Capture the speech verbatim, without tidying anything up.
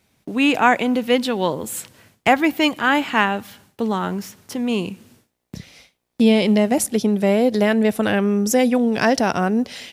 We are individuals. Everything I have belongs to me. Hier in der westlichen Welt lernen wir von einem sehr jungen Alter an,